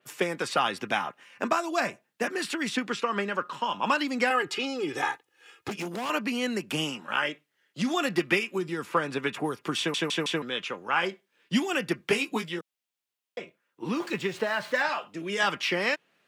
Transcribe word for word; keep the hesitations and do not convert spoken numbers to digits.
fantasized about. And by the way, that mystery superstar may never come. I'm not even guaranteeing you that. But you want to be in the game, right? You want to debate with your friends if it's worth pursuing Mitchell, right? You want to debate with your... Hey, Luka just asked out. Do we have a chance?